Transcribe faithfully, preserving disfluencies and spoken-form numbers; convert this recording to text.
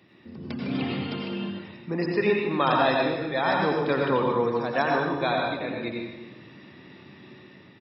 Ministeerri dhimma alaa Itoophiyaa Dooktar Tewoodiroos Adaanoom gaaffii dhaggeeffate.